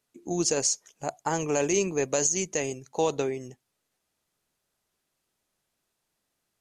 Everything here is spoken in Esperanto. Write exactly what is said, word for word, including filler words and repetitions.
uzas la anglalingve bazitajn kodojn.